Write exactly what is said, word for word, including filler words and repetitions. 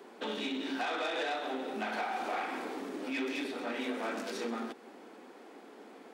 Baada ya hapo nakaa hapana. Hiyo hiyo safari hapa tunasema